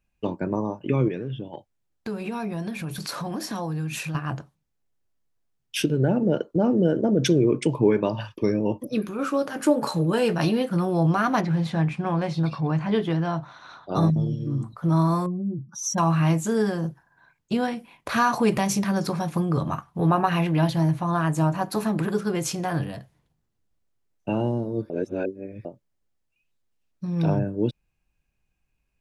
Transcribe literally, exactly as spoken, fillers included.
老干妈吗？幼儿园的时候对，幼儿园的时候就从小我就吃辣的。吃的那么那么那么重油重口味吗？朋友，你不是说它重口味吧？因为可能我妈妈就很喜欢吃那种类型的口味，她就觉得，嗯，啊，可能小孩子，因为她会担心她的做饭风格嘛。我妈妈还是比较喜欢放辣椒，她做饭不是个特别清淡的人。啊，我好了解了嘞。哎嗯，呀，我